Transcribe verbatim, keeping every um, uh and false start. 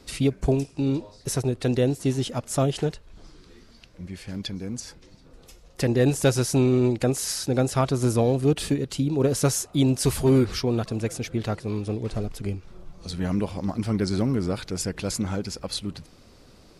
vier Punkten. Ist das eine Tendenz, die sich abzeichnet? Inwiefern Tendenz? Tendenz, dass es ein ganz, eine ganz harte Saison wird für Ihr Team, oder ist das Ihnen zu früh, schon nach dem sechsten Spieltag so, so ein Urteil abzugeben? Also wir haben doch am Anfang der Saison gesagt, dass der Klassenhalt das absolute